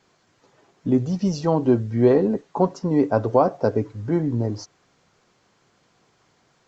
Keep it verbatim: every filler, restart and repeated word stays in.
Les divisions de Buell continuaient à droite avec Bull Nelson.